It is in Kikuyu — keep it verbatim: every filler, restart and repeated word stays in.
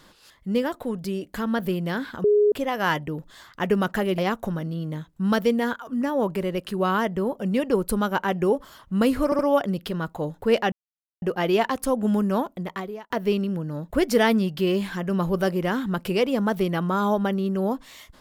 Nĩ gakundi ka mathĩna kĩraga andũ andũ makageria kũmanina. Mathĩna na wongerereki wa andũ nĩ ũndũ ũtũmaga andũ maihũrũrwo nĩ kĩmako. Kwĩ andũ arĩa atongu mũno na arĩa athĩni mũno. Kwĩ njĩra nyingĩ andũ mahũthagĩra makĩgeria mathĩna mao maninwo.